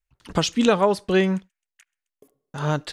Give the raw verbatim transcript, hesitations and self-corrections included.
ein paar Spiele rausbringen. Hat